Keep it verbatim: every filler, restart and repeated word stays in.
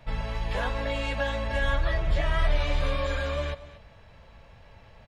Kami bangga menjadi guru.